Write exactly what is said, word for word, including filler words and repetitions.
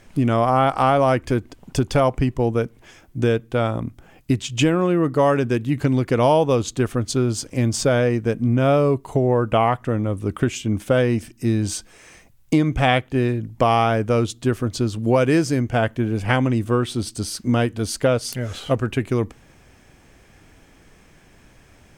You know, I, I like to to tell people that that um, it's generally regarded that you can look at all those differences and say that no core doctrine of the Christian faith is impacted by those differences. What is impacted is how many verses dis- might discuss yes. a particular